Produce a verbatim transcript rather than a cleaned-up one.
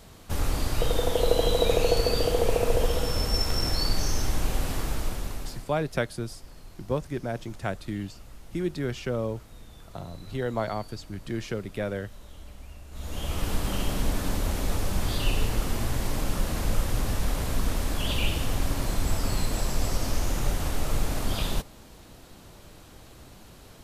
So we fly to Texas. We both get matching tattoos. He would do a show um, here in my office. We would do a show together.